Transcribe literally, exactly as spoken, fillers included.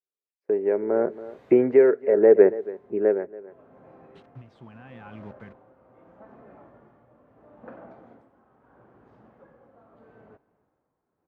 Se llama Finger Eleven. Eleven. Me suena de algo, pero...